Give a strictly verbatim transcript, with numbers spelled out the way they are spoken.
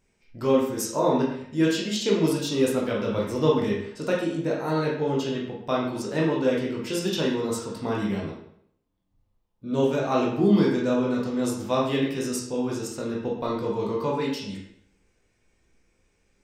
Golf is on i oczywiście muzycznie jest naprawdę bardzo dobry. To takie idealne połączenie pop-punku z emo, do jakiego przyzwyczaiło nas Scott Mulligan. Nowe albumy wydały natomiast dwa wielkie zespoły ze sceny pop-punkowo-rockowej, czyli